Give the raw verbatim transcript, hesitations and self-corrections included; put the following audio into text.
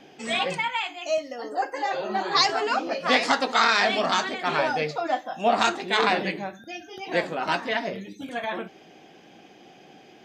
देखना रे देख हाय बोलो देखा तो कहां है मोर हाथ कहां है देख मोर हाथ कहां है देखा देख ला हाथ क्या है